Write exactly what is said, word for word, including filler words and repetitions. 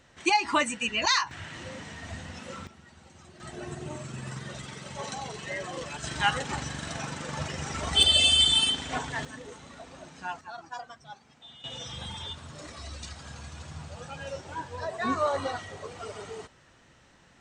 त्यही खोजिदिने ल।